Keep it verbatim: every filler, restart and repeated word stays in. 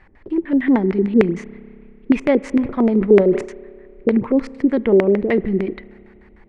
taking her hand in his. He said some kind words, then crossed to the door and opened it.